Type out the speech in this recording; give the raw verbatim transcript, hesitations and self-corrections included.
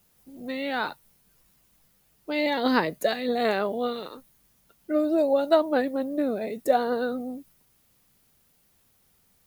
ไม่อยาก ไม่อยากหายใจแล้วอะ รู้สึกว่าทำไมมันเหนื่อยจัง